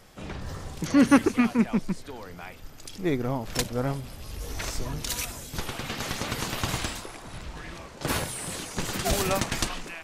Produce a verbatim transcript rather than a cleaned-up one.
Végre van fegyverem. Nulla.